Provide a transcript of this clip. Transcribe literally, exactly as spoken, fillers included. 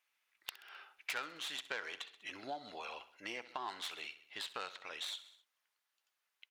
Jones is buried in Womwell near Barnsley, his birthplace.